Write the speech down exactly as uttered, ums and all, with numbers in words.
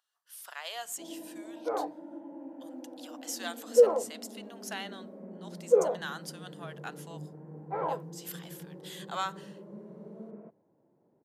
freier sich fühlt. Und ja, es soll einfach so eine Selbstfindung sein und nach diesen Seminaren soll man halt einfach ja, sich frei fühlen. Aber